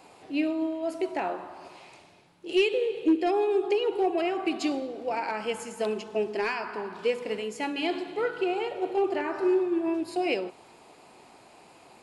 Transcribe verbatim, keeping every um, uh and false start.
e o hospital. E, então, não tenho como eu pedir o, a, a rescisão de contrato, o descredenciamento, porque o contrato não, não sou eu.